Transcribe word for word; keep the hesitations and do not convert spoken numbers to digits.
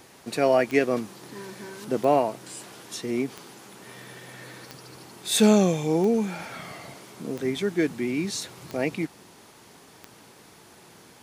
until I give them mm-hmm. the box. See? So, well, these are good bees. Thank you.